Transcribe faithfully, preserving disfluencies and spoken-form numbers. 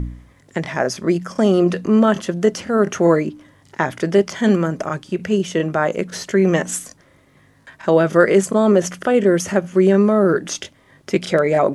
and has reclaimed much of the territory after the ten-month occupation by extremists. However, Islamist fighters have re-emerged to carry out